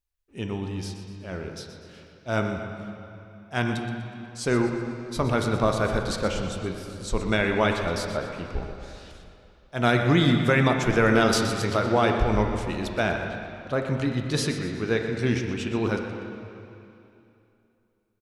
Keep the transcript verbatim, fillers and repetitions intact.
in all these areas. Um, and so sometimes in the past I've had discussions with sort of Mary Whitehouse type people. And I agree very much with their analysis of things like why pornography is bad. But I completely disagree with their conclusion we should all have